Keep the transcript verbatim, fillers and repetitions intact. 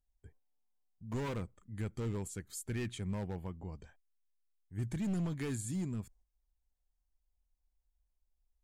Город готовился к встрече Нового года. Витрины магазинов,